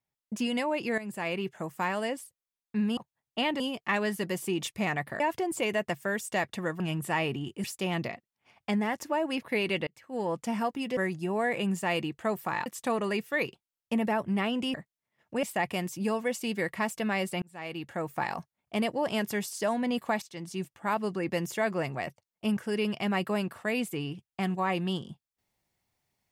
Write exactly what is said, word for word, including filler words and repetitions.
Do you know what your anxiety profile is? Me. And me, I was a besieged panicker. I often say that the first step to reversing anxiety is understand it. And that's why we've created a tool to help you discover your anxiety profile. It's totally free. In about ninety seconds, you'll receive your customized anxiety profile, and it will answer so many questions you've probably been struggling with, including, am I going crazy, and why me?